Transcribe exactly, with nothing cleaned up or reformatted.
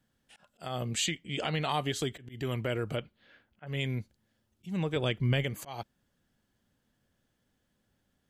Um, she, I mean, obviously could be doing better, but I mean, even look at like Megan Fox.